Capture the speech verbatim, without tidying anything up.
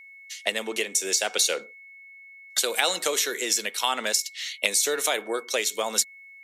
And then we'll get into this episode. So Alan Kocher is an economist and certified workplace wellness